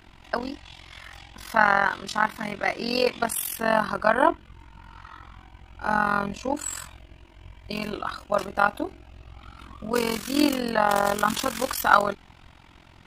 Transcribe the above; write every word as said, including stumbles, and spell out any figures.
قوي، فمش عارفه هيبقى ايه، بس هجرب. آه نشوف ايه الاخبار بتاعته. ودي اللانشات بوكس او